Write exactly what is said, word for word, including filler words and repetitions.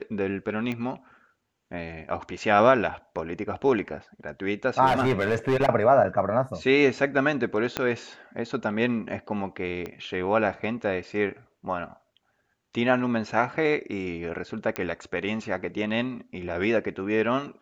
del peronismo eh, auspiciaba las políticas públicas, gratuitas y Ah, sí, demás. pero él estudió en la privada, el cabronazo. Sí, exactamente, por eso es, eso también es como que llevó a la gente a decir, bueno, tiran un mensaje y resulta que la experiencia que tienen y la vida que tuvieron